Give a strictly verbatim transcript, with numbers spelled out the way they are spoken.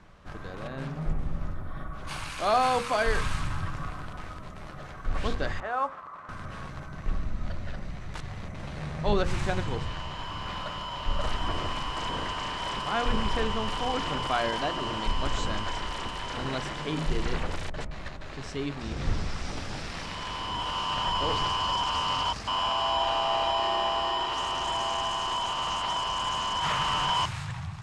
Put that in. Oh, fire! What the hell? Oh, that's his tentacles. Why would he set his own force on fire? That doesn't make much sense. Unless Kate did it to save me. Oh.